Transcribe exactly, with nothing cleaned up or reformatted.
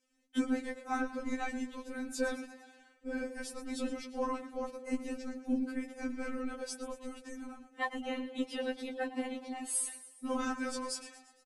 Între altă mirani tot ręcem, esta piso już poroń kort egyetlen konkrét emberről nevezte a történelem. Hát igen, itt jön a képbe Perikles. No hát ez az,